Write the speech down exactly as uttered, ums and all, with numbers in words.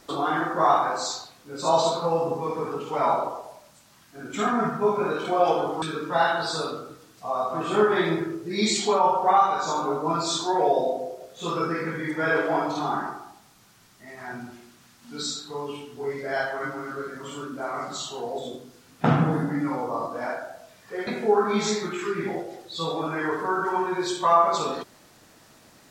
the minor prophets. It's also called the Book of the Twelve. And the term Book of the Twelve refers to the practice of uh, preserving these twelve prophets onto one scroll so that they could be read at one time. And this goes way back when, when everything was written down in the scrolls, and we know about that. And for easy retrieval. So when they refer to one of these prophets,